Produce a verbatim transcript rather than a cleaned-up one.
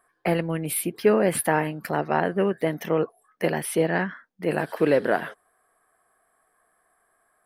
El municipio está enclavado dentro de la Sierra de la Culebra.